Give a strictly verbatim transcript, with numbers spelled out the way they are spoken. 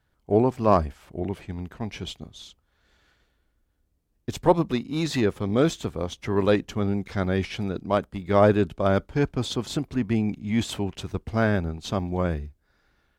all of life, all of human consciousness. It's probably easier for most of us to relate to an incarnation that might be guided by a purpose of simply being useful to the plan in some way.